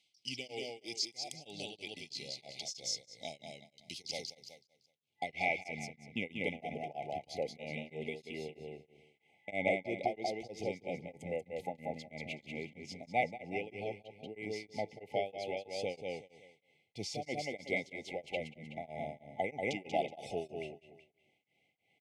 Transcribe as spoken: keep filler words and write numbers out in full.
You know, it's gotten a little bit easier, I have to say, um, because I've, I've had some, you know, you've been around a lot, people start knowing you, they feel you. And I did, I was president of North American Performance Management Agency, and that really helped raise my profile as well. So, to some extent, to answer your question, uh, I don't do a lot of cold